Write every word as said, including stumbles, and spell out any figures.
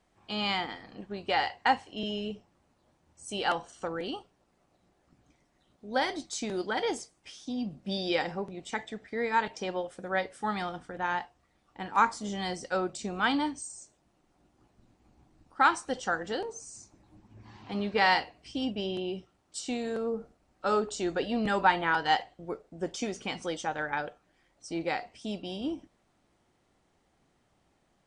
And we get F e C l three. Lead two. Lead is P b. I hope you checked your periodic table for the right formula for that. And oxygen is O two minus. Cross the charges, and you get P b two O two, but you know by now that the twos cancel each other out. So you get P b